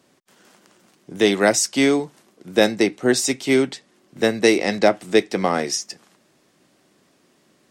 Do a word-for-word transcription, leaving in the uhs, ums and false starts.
They rescue, then they persecute, then they end up victimized.